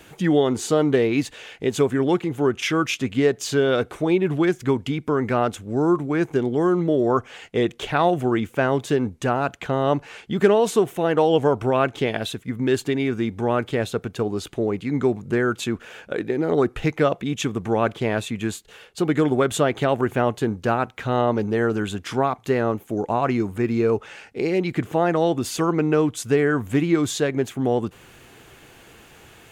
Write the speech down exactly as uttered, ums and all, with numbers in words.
you on Sundays. And so if you're looking for a church to get uh, acquainted with, go deeper in God's Word with, and learn more at calvary fountain dot com. You can also find all of our broadcasts. If you've missed any of the broadcasts up until this point, you can go there to uh, not only pick up each of the broadcasts, you just simply go to the website calvary fountain dot com, and there there's a drop down for audio, video, and you can find all the sermon notes there, video segments from all the